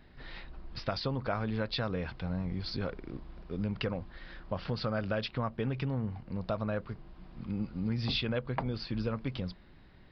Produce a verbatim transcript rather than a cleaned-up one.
Estaciona o carro, ele já te alerta, né? Isso já, eu, eu lembro que era um, uma funcionalidade que é uma pena que não não estava na época, não existia na época que meus filhos eram pequenos.